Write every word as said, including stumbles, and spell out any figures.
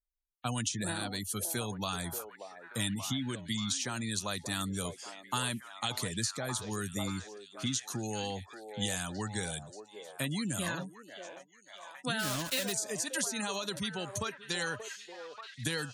I want you to have a fulfilled life. And he would be shining his light down and go, I'm, okay, this guy's worthy. He's cool. Yeah, we're good. And you know. Yeah. Well, you know, and it's it's interesting how other people put their their